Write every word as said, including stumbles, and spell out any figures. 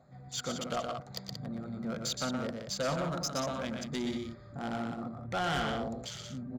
scrunched up, and you want to expand it. So I want that start frame to be um, about